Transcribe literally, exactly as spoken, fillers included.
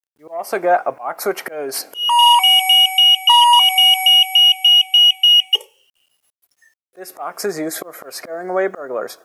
You also get a box which goes... This box is useful for scaring away burglars.